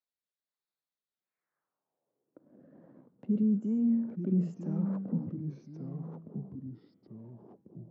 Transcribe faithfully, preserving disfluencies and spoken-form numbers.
Перейди в приставку.